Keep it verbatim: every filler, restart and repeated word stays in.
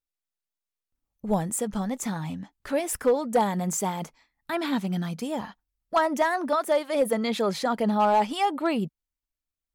Once upon a time, Chris called Dan and said, "I'm having an idea." When Dan got over his initial shock and horror, he agreed.